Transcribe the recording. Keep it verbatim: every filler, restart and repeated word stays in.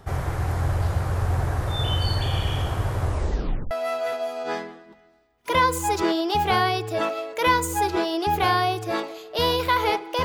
Grosses meine Freude, grosses meine Freude.